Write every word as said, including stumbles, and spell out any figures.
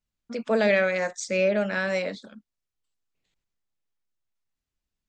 tipo la gravedad cero, nada de eso.